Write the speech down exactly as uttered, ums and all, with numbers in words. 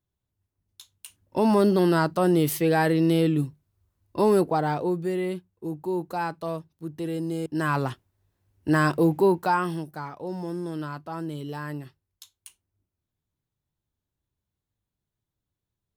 Ụmụ nnụnụ atọ na-efegharị n'elu. O nwekwara obere okooko atọ putere n'ala. Na okooko ahụ ka ụmụ nnụnụ atọ na-ele anya.